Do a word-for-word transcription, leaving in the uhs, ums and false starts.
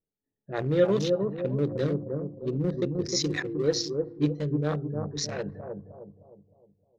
Amir ḥemmudem, yemmut akked Si Lḥebwas di tama n Busɛada.